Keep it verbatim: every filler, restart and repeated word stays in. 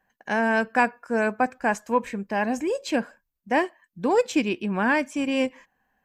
э, как э, подкаст, в общем-то, о различиях, да, дочери и матери,